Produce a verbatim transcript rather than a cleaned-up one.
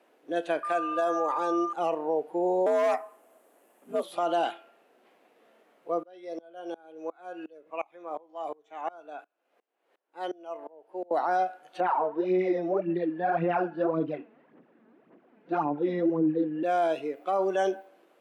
نتكلم عن الركوع في الصلاة. وبين لنا المؤلف رحمه الله تعالى أن الركوع تعظيم لله عز وجل، تعظيم لله قولا